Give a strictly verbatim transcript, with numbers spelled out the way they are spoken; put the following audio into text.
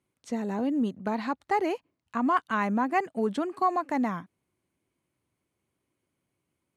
ᱪᱟᱞᱟᱣᱮᱱ ᱢᱤᱫ ᱵᱟᱨ ᱦᱟᱯᱛᱟ ᱨᱮ ᱟᱢᱟᱜ ᱟᱭᱢᱟᱜᱟᱱ ᱳᱡᱚᱱ ᱠᱚᱢ ᱟᱠᱟᱱᱟ !